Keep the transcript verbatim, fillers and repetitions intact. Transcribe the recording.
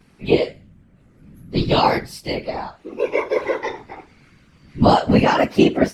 get the yardstick out. But we gotta keep her